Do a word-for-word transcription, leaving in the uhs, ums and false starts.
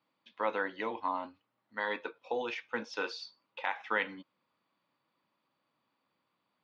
His brother Johann married the Polish princess Catherine.